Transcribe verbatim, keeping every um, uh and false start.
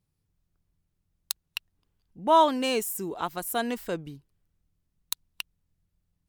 Bowl no asiw afasa ne fa bi.